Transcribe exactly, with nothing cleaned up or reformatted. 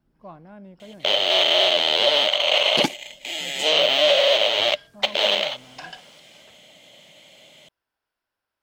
ก่อนหน้านี้ก็อย่าง